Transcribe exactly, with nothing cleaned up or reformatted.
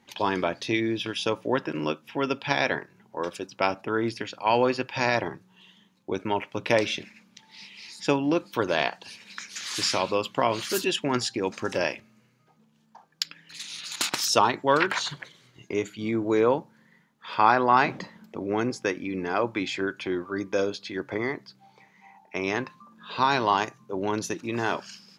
multiplying by twos or so forth, and look for the pattern. Or if it's by threes, there's always a pattern with multiplication. So look for that to solve those problems, but just one skill per day. Sight words, if you will, highlight the ones that you know. Be sure to read those to your parents and highlight the ones that you know.